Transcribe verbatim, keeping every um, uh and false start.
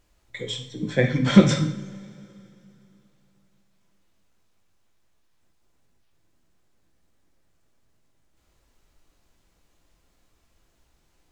اوكي، عشان تبقى فاهم برضه.